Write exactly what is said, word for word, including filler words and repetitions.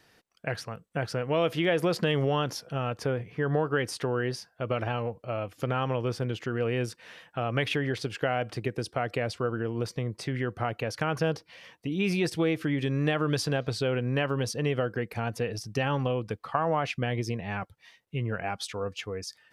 Excellent. Excellent. Well, if you guys listening want uh, to hear more great stories about how uh, phenomenal this industry really is, uh, make sure you're subscribed to get this podcast wherever you're listening to your podcast content. The easiest way for you to never miss an episode and never miss any of our great content is to download the Car Wash Magazine app in your app store of choice.